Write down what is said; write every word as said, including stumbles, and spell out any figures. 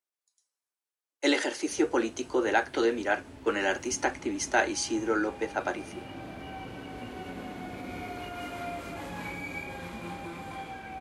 El ejercicio político del acto de mirar con el artista activista Isidro López Aparicio.